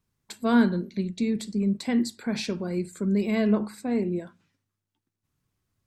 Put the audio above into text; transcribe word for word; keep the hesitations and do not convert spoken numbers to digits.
violently due to the intense pressure wave from the airlock failure.